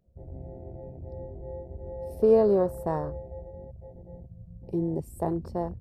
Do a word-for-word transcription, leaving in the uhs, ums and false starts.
Feel yourself in the center